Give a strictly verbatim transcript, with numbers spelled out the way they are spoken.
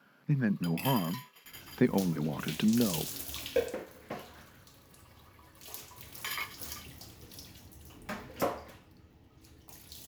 They meant no harm. They only wanted to know.